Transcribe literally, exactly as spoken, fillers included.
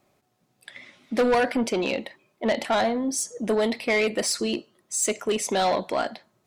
The war continued, and at times the wind carried the sweet, sickly smell of blood.